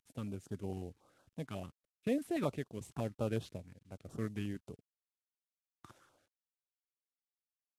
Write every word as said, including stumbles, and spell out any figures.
たんですけど、なんか、先生が結構スパルタでしたね。なんかそれで言うと。